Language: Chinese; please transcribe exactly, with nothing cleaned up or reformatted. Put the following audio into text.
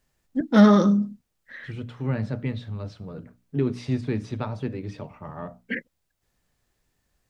嗯，就是突然一下变成了什么六七岁、七八岁的一个小孩儿。